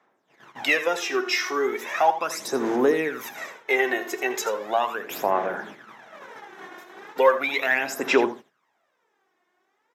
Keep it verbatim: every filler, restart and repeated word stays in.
Give us your truth. Help us to live in it and to love it, Father. Lord, we ask that you'll